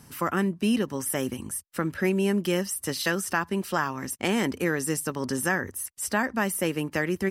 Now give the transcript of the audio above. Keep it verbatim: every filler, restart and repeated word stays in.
for unbeatable savings. From premium gifts to show-stopping flowers and irresistible desserts, start by saving thirty-three